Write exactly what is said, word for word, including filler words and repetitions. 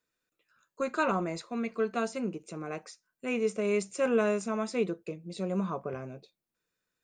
Kui kalamees hommikul taas õngitsema läks, leidis ta eest sellesama sõiduki, mis oli maha põlenud.